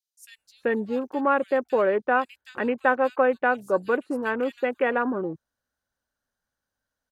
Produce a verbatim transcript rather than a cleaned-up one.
संजीव कुमार तें पळयता आनी ताका कळटा गब्बर सिंगानूच तें केलां म्हणून.